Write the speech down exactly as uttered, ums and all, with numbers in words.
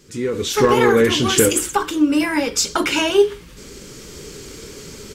The idea of a strong relationship is fucking marriage, okay?